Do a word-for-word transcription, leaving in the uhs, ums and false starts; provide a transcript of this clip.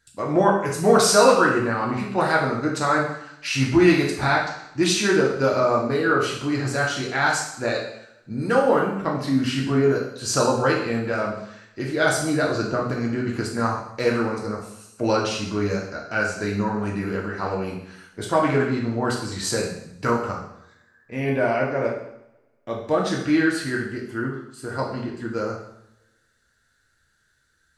But more, it's more celebrated now. I mean, people are having a good time. Shibuya gets packed. This year, the, the uh, mayor of Shibuya has actually asked that no one come to Shibuya to, to celebrate. And um, if you ask me, that was a dumb thing to do because now everyone's going to flood Shibuya as they normally do every Halloween. It's probably going to be even worse because you said don't come. And uh, I've got a, a bunch of beers here to get through to help me get through the